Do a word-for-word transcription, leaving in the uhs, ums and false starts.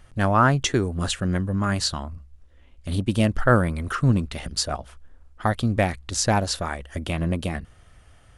Now I, too, must remember my song." And he began purring and crooning to himself, harking back dissatisfied again and again.